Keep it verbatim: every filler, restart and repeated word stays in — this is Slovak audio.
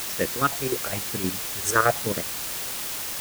ste tlaky aj pri zápore.